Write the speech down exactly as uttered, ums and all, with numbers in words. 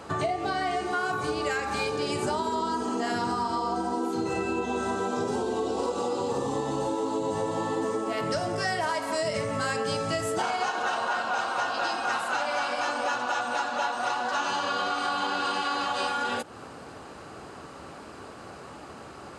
Immer, immer wieder geht die Sonne auf. Der Dunkelheit für immer gibt es Licht.